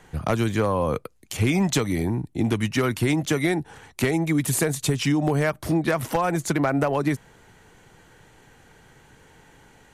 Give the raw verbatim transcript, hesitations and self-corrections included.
아주 저 개인적인 인더비주얼 개인적인 개인기 위트 센스 재치 유머 해학 풍자 퍼니스토리 만담 어디